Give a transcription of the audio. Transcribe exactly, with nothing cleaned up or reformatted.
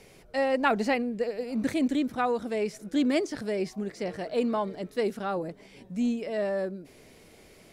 Uh, nou, er zijn de, in het begin drie vrouwen geweest, drie mensen geweest moet ik zeggen, één man en twee vrouwen, die uh,